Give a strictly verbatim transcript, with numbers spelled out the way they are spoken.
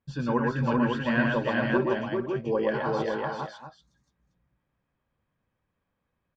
In order to understand the language, the boy asked.